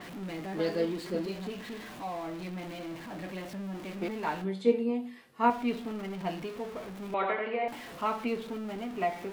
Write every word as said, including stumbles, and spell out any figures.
मैदा मैदा use कर लीजिए। और ये मैंने अदरक लहसुन भूनते हुए लाल मिर्चें लिए, हाफ टी स्पून मैंने हल्दी को पाउडर लिया है, हाफ टी स्पून मैंने ब्लैक